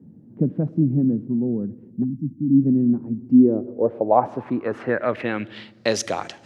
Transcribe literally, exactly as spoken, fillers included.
confessing him as Lord, not just even in an idea or philosophy of him as God.